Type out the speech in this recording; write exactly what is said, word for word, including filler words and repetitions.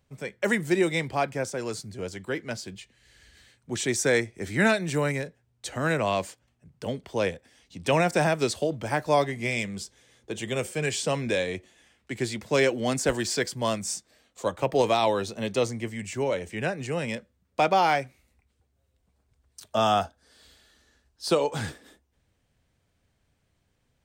thing. Every video game podcast I listen to has a great message, which they say, if you're not enjoying it, turn it off and don't play it. You don't have to have this whole backlog of games that you're going to finish someday because you play it once every six months for a couple of hours and it doesn't give you joy. If you're not enjoying it, bye-bye. Uh, so